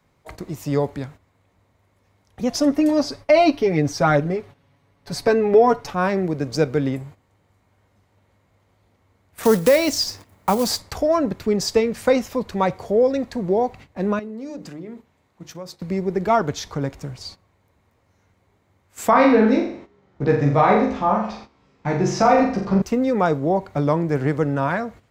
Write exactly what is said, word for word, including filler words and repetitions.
to Ethiopia. Yet something was aching inside me to spend more time with the Zebulun. For days, I was torn between staying faithful to my calling to walk and my new dream, which was to be with the garbage collectors. Finally, with a divided heart, I decided to continue my walk along the River Nile